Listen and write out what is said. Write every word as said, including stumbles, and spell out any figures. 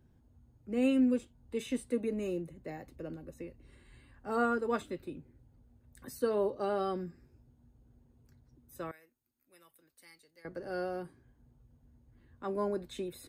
Name which this should still be named that, but I'm not gonna say it. Uh, the Washington team. So, um, sorry, I went off on a tangent there, but uh, I'm going with the Chiefs.